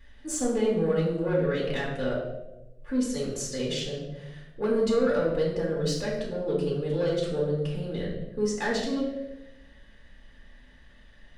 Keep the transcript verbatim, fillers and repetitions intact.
Sunday morning loitering at the precinct station when the door opened and a respectable-looking middle-aged woman came in, whose agitated